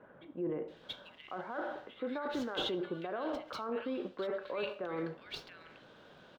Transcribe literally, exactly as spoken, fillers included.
unit. Our harps should not be mounted to metal, concrete, brick, or stone.